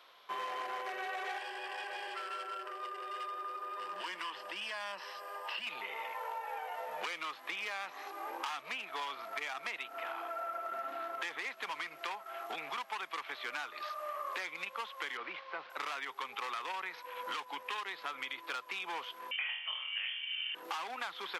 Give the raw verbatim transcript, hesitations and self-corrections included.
Buenos días, Chile. Buenos días, amigos de América. Desde este momento, un grupo de profesionales, técnicos, periodistas, radiocontroladores, locutores administrativos, aún a sus